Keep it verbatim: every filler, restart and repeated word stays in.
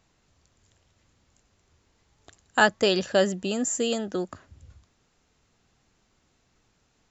отель хазбин сыендук